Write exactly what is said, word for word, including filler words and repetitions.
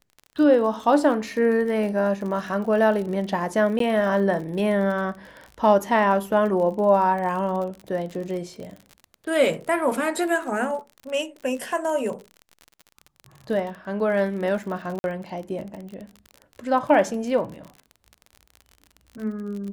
对，我好想吃那个什么韩国料理里面炸酱面啊、冷面啊、泡菜啊、酸萝卜啊，然后对，就这些。对，但是我发现这边好像没没看到有。对，韩国人没有什么韩国人开店，感觉不知道赫尔辛基有没有。嗯，